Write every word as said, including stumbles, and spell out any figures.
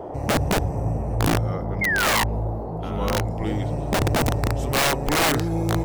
Uh, let me, somebody help me, please. Somebody help me, please.